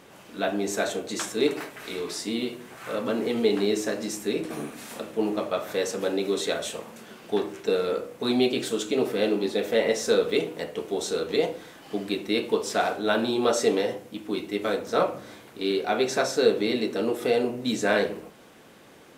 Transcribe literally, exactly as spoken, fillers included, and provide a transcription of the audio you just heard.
l'administration district et aussi euh, ben mener sa district pour nous capable faire sa bonne négociation. Côté euh, premier quelque chose qui nous fait, nous besoin faire un survey, un topo survey pour guetter côté ça l'animation semaine, il peut être par exemple et avec sa survey l'état nous fait un design